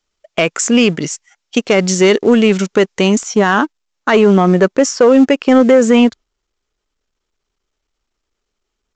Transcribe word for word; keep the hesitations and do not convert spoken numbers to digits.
ex libris, que quer dizer o livro pertence a, aí o nome da pessoa e um pequeno desenho